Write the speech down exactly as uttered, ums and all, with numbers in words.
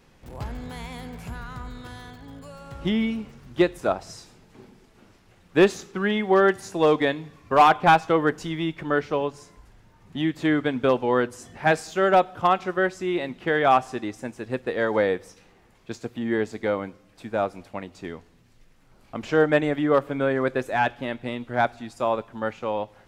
He gets us. This three-word slogan, broadcast over T V commercials, YouTube, and billboards, has stirred up controversy and curiosity since it hit the airwaves just a few years ago in two thousand twenty-two. I'm sure many of you are familiar with this ad campaign. Perhaps you saw the commercial